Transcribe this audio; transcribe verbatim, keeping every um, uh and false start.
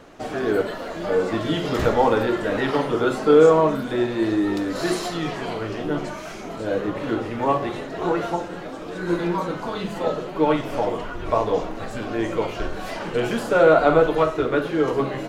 Euh, des livres, notamment la, la légende de Luster, les vestiges des origines, euh, et puis le grimoire des Coryphon. Le grimoire de Coryphon. Coryphon, pardon, je l'ai écorché. Euh, juste à, à ma droite, Mathieu Rebuffet.